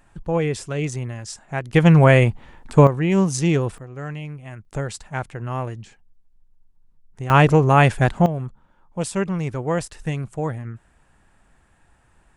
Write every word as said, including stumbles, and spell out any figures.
boyish laziness had given way to a real zeal for learning and thirst after knowledge. The idle life at home was certainly the worst thing for him.